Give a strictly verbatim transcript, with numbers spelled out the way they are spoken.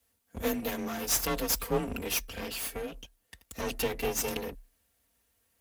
Wenn der Meister das Kundengespräch führt, hält der Geselle